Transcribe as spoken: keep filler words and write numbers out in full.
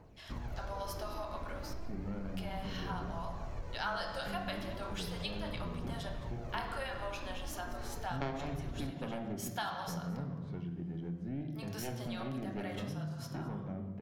A bolo z toho obrovské halo. Ale to chápete, to už sa nikto neopýta, že ako je možné, že sa to stalo. Všetci už si to, že stalo sa to. Nikto sa ťa neopýta, prečo sa to stalo.